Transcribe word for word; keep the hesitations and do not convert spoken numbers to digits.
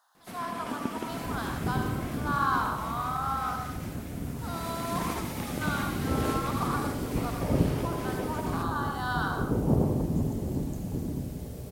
ใช่แต่มันก็ไม่เหมือนกันล่ะเออไหนอ่ะเขาอาจจะอยู่กับผู้หญิงคนนั้นก็ได้อ่ะ